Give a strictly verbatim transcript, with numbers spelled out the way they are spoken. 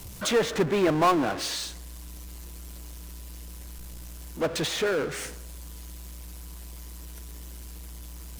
just to be among us, but to serve.